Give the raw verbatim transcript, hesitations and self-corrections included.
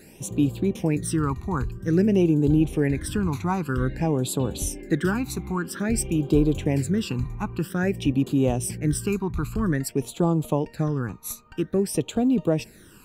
U S B three point oh port, eliminating the need for an external driver or power source. The drive supports high-speed data transmission, up to five gigabits per second, and stable performance with strong fault tolerance. It boasts a trendy brushed